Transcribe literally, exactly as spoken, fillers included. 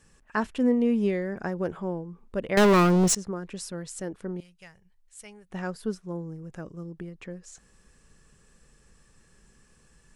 After the new year, I went home, but ere long Missus Montresor sent for me again, saying that the house was lonely without little Beatrice.